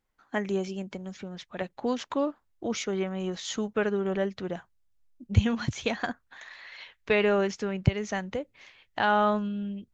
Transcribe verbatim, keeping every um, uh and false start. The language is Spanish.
Al día siguiente nos fuimos para Cusco. Uy, oye, me dio súper duro la altura. Demasiado. Pero estuvo interesante.